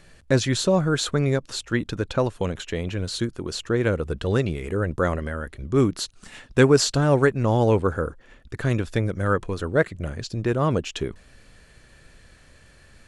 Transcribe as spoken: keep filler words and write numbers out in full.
As you saw her swinging up the street to the telephone exchange in a suit that was straight out of the Delineator and brown American boots, there was style written all over her, the kind of thing that Mariposa recognized and did homage to.